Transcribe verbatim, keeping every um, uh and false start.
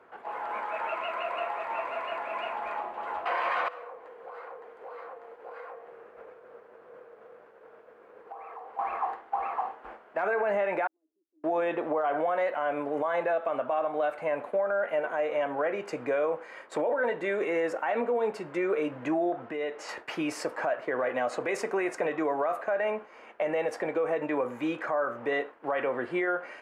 Now that I went ahead and got wood where I want it, I'm lined up on the bottom left-hand corner and I am ready to go. So what we're going to do is I'm going to do a dual bit piece of cut here right now. So basically it's going to do a rough cutting and then it's going to go ahead and do a V-carve bit right over here.